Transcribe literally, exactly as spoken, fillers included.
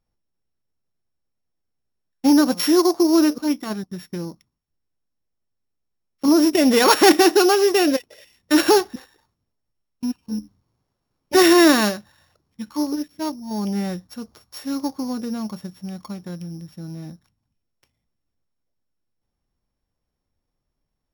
え、なんか中国語で書いてあるんですけど。その時点でやばい、その時点で。うんうん。ねえ。イカゲシャゴね、ちょっと中国語でなんか説明書いてあるんですよね。